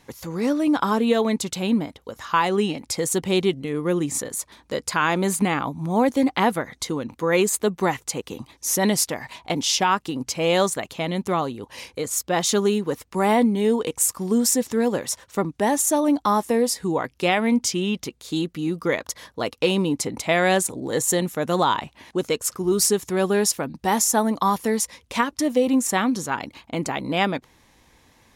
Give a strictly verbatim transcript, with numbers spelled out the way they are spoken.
Thrilling audio entertainment with highly anticipated new releases. The time is now more than ever to embrace the breathtaking, sinister, and shocking tales that can enthrall you, especially with brand new exclusive thrillers from best-selling authors who are guaranteed to keep you gripped, like Amy Tintera's Listen for the Lie. With exclusive thrillers from best-selling authors, captivating sound design, and dynamic